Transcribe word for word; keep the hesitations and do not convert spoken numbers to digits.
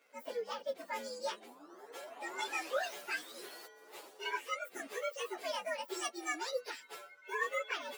No celular de tu familia. No puedo muy fácil. Trabajamos con todas las operadoras en Latinoamérica. Todo para